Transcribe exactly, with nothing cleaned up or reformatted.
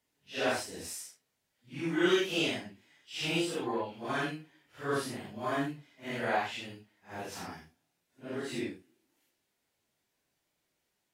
justice. You really can change the world one person and one interaction at a time. Number two,